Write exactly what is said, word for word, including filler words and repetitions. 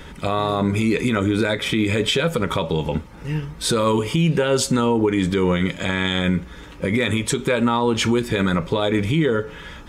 Um, he, you know, he was actually head chef in a couple of them. Yeah. So he does know what he's doing, and again, he took that knowledge with him and applied it here.